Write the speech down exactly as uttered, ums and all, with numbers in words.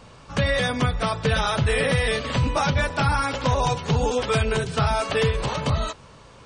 प्रेम का प्यादे भगता को खूब नचा दे।